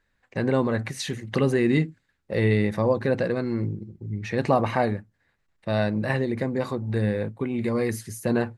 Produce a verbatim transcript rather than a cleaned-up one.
لان لو ما ركزش في بطوله زي دي إيه، فهو كده تقريبا مش هيطلع بحاجه. فالاهلي اللي كان بياخد آه، كل الجوائز في السنه،